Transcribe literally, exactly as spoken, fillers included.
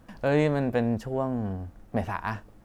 เอ้ยมันเป็นช่วงเมษา